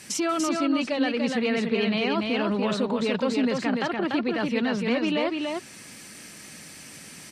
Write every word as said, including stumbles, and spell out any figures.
Nos indica en la divisoria del Pirineo, cielo nuboso cubierto sin descartar precipitaciones débiles.